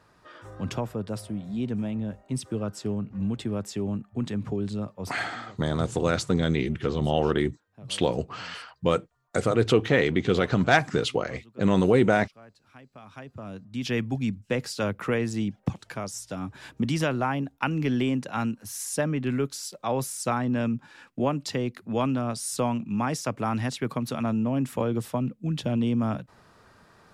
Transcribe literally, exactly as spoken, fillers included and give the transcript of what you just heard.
und hoffe, dass du jede Menge Inspiration, Motivation und Impulse aus Man, that's the last thing I need because I'm already slow. But I thought it's okay because I come back this way. And on the way back Hyper, Hyper, D J Boogie Baxter, Crazy Podcaster. Mit dieser Line angelehnt an Sammy Deluxe aus seinem One Take Wonder Song Meisterplan. Herzlich willkommen zu einer neuen Folge von Unternehmer